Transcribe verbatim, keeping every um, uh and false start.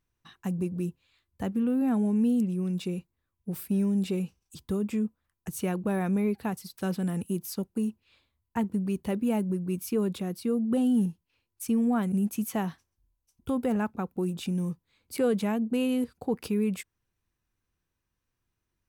agbègbè tàbí lórí àwọn méèlì oúnjẹ. Òfin Oúnjẹ, Ìtọ́jú àti Agbára Amẹ́ríkà ti two thousand eight sọ pé agbègbè tàbí agbègbè tí ọjà tí ó gbẹ̀yìn ti ń wà ní títà tó bẹ̀ lápapọ̀ ìjìnnà tí ọjà gbé kò kéré jù